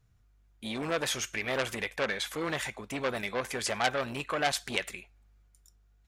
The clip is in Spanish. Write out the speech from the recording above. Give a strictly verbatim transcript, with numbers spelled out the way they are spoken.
Y uno de sus primeros directores fue un ejecutivo de negocios llamado Nicolas Pietri.